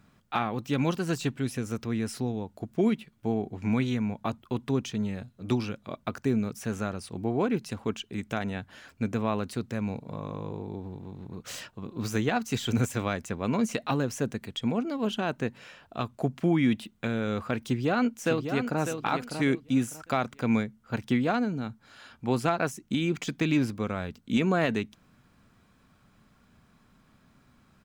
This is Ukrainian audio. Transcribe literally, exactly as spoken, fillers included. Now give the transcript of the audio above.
А от я, можна зачеплюся за твоє слово «купують», бо в моєму оточенні дуже активно це зараз обговорюється, хоч і Таня не давала цю тему в заявці, що називається, в анонсі, але все-таки чи можна вважати «купують харків'ян» це от якраз це от акцію якраз... із картками харків'янина, бо зараз і вчителів збирають, і медики.